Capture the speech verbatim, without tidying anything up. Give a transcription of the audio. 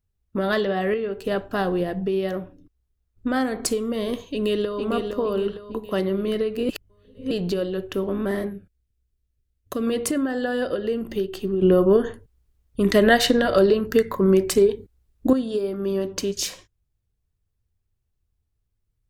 mwaka alip aryo ki apar wiye abiro. Man otimme i nge lobo mapol gukwanyo mitigi i jolo tuko man. Komiti ma loyo Olimpik i wi lobo, International Olympic Committee, guyie miyo tich